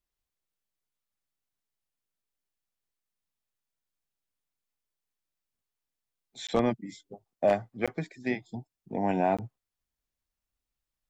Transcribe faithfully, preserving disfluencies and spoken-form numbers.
Sonambisco. É, já pesquisei aqui, dei uma olhada.